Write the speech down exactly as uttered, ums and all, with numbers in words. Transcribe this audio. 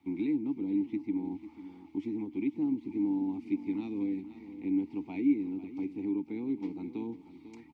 inglés, ¿no? Pero hay muchísimos muchísimos turistas, muchísimos aficionados en, en nuestro país, en otros países europeos, y por lo tanto